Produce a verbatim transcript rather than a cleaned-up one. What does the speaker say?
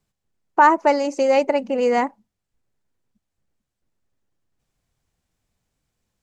Paz, felicidad y tranquilidad.